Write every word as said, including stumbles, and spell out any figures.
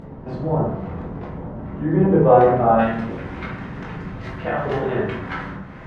is one. You're going to divide by capital N.